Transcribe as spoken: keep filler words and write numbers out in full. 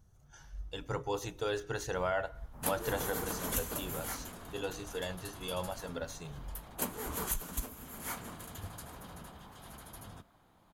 El propósito es preservar muestras representativas de los diferentes biomas en Brasil.